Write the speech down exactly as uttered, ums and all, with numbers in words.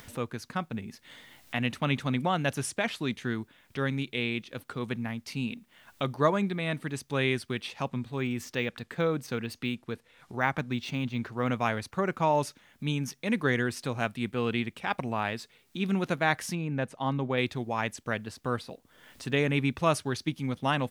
focused companies. And in twenty twenty-one, that's especially true during the age of covid nineteen. A growing demand for displays which help employees stay up to code, so to speak, with rapidly changing coronavirus protocols means integrators still have the ability to capitalize, even with a vaccine that's on the way to widespread dispersal. Today on A V Plus, we're speaking with Lionel